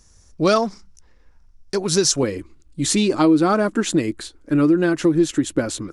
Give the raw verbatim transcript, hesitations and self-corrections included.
Well, it was this way. You see, I was out after snakes and other natural history specimens.